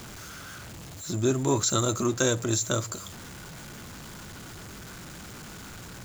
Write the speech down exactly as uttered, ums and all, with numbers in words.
sberbox она крутая приставка